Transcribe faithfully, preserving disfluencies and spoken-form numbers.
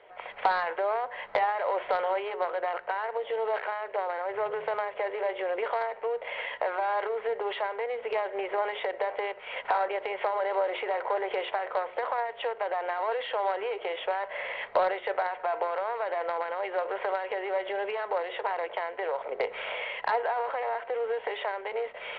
فردا در استان‌های واقع در غرب و جنوب غرب دامنه‌های زاگرس مرکزی و جنوبی خواهد بود و روز دوشنبه نیز دیگر از میزان شدت فعالیت این سامانه بارشی در کل کشور کاسته خواهد شد و در نوار شمالی کشور بارش برف و باران و در دامنه‌های زاگرس مرکزی و جنوبی هم بارش پراکنده رخ میده. از اواخر وقت روز سه‌شنبه نیز